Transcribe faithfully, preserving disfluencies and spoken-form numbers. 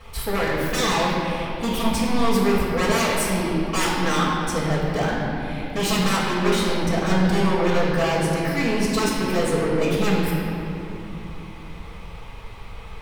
four and five, he continues with what else he ought not to have done. He should not be wishing to undo one of God's decrees just because it would make him